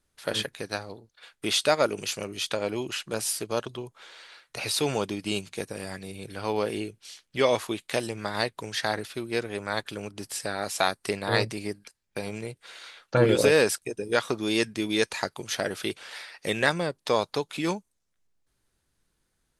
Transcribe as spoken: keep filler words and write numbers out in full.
فرفشة كده و- وبيشتغلوا، مش ما بيشتغلوش، بس برضو تحسهم ودودين كده، يعني اللي هو ايه، يقف ويتكلم معاك ومش عارف ايه، ويرغي معاك لمدة ساعة ساعتين مم. عادي جدا، فاهمني؟ ايوه ايوه. ولزاز كده، ياخد ويدي ويضحك ومش عارف ايه. انما بتوع طوكيو